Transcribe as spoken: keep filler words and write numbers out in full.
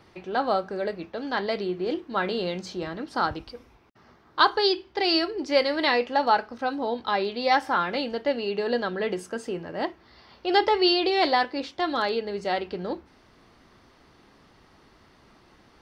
ആയിട്ടുള്ള വർക്കുകൾ കിട്ടും. നല്ല രീതിയിൽ മണി ഏൺ ചെയ്യാനും സാധിക്കും. അപ്പോൾ ഇത്രയും ജെനുവിൻ ആയിട്ടുള്ള വർക്ക് ഫ്രം ഹോം ഐഡിയാസ് ആണ് ഇന്നത്തെ വീഡിയോയിൽ നമ്മൾ ഡിസ്കസ് ചെയ്യുന്നത്. ഇന്നത്തെ വീഡിയോ എല്ലാവർക്കും ഇഷ്ടമായി എന്ന് വിചാരിക്കുന്നു.